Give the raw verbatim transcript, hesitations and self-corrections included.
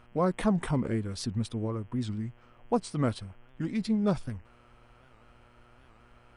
"Why, come, come, Ada," said Mister Waller breezily. "What's the matter? You're eating nothing."